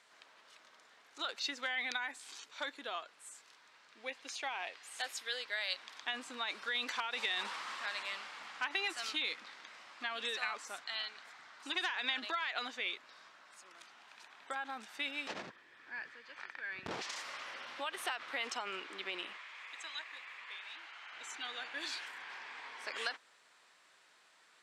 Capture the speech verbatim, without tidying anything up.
Look, she's wearing a nice polka dots with the stripes. That's really great. And some like green cardigan. Cardigan. I think it's some cute. Now we'll do it outside. And look at that, and then bright on the feet. Bright on the feet. Alright, so Jessie's wearing... What is that print on your beanie? It's a leopard beanie. A snow leopard. It's like a leopard.